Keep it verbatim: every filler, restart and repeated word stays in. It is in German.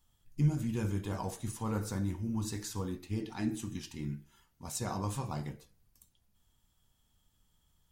Immer wieder wird er aufgefordert, seine Homosexualität einzugestehen, was er aber verweigert.